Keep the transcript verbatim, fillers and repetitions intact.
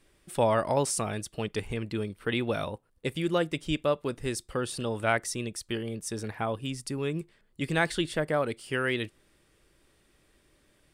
So far, all signs point to him doing pretty well. If you'd like to keep up with his personal vaccine experiences and how he's doing, you can actually check out a curated